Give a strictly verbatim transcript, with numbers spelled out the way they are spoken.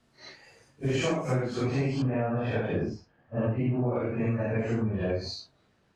The shop folks were taking down the shutters, and people were opening their bedroom windows.